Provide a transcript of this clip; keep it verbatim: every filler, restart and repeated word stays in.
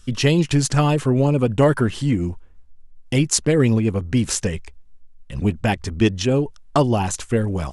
He changed his tie for one of a darker hue, ate sparingly of a beefsteak, and went back to bid Joe a last farewell.